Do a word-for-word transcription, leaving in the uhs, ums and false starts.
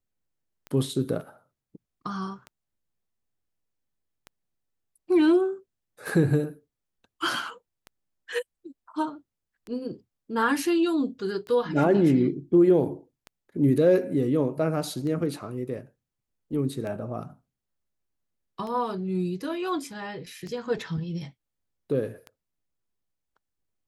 不是的。啊，嗯，好，嗯，男生用的多还是女生用？男女都用，女的也用，但它时间会长一点，用起来的话。哦，女的用起来时间会长一点。对。